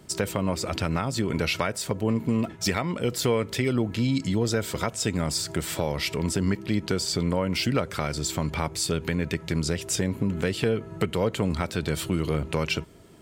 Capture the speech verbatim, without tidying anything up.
Stephanos Athanasiou in der Schweiz verbunden. Sie haben äh, zur Theologie Josef Ratzingers geforscht und sind Mitglied des neuen Schülerkreises von Papst Benedikt dem Sechzehnten. Welche Bedeutung hatte der frühere deutsche